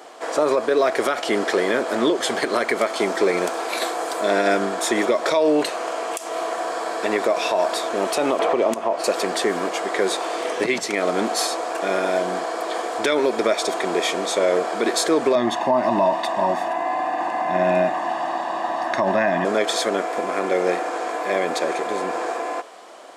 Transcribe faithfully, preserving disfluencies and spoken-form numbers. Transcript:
Sounds a bit like a vacuum cleaner and looks a bit like a vacuum cleaner. Um, so you've got cold and you've got hot. Now, I tend not to put it on the hot setting too much because the heating elements um, don't look the best of condition. So, but it still blows quite a lot of uh, cold air. And you'll notice when I put my hand over the air intake, it doesn't